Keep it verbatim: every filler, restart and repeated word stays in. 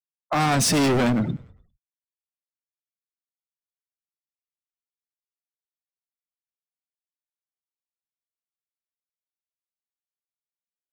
Ah, sí, bueno.